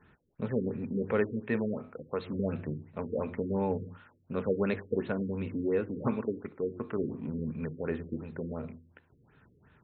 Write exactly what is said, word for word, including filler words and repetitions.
No sé, me, me parece un tema fascinante, aunque, aunque no, no soy bueno expresando mis ideas, digamos, respecto a esto, pero me, me parece que es un tema